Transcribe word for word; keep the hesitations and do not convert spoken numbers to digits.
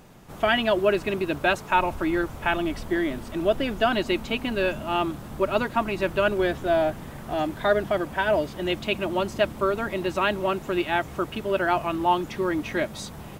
finding out what is going to be the best paddle for your paddling experience. And what they've done is they've taken the um, what other companies have done with uh, um, carbon fiber paddles, and they've taken it one step further and designed one for the for people that are out on long touring trips.